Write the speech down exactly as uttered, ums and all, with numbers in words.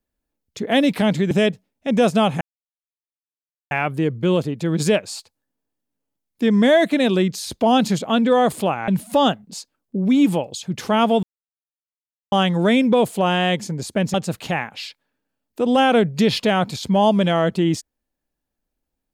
to any country that it does not have the ability to resist. The American elite sponsors under our flag and funds weevils who travel flying rainbow flags and dispensing lots of cash, the latter dished out to small minorities